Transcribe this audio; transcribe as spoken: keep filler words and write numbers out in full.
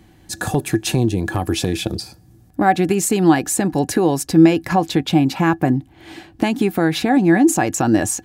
culture-changing conversations. Roger, these seem like simple tools to make culture change happen. Thank you for sharing your insights on this.